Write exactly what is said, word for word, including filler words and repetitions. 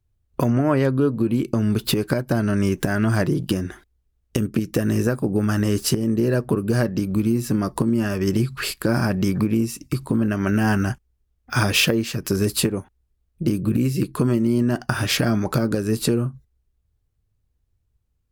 Omwoyo gwe guri omu bicweka ataano n'etaano ahari igana. Empeta neeza kuguma nechendeera kuruga aha digurizi makumi abiri kuhika aha digurizi ikumi na munaana aha shaaha ishatu z'ekiro, digurizi ikumi niina aha shaaha mukaaga z'ekiro